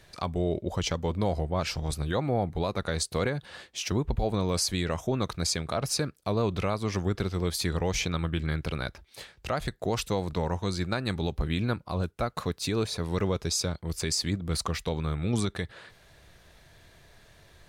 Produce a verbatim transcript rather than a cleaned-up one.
або у хоча б одного вашого знайомого була така історія, що ви поповнили свій рахунок на сім-картці, але одразу ж витратили всі гроші на мобільний інтернет. Трафік коштував дорого, з'єднання було повільним, але так хотілося вирватися в цей світ безкоштовної музики,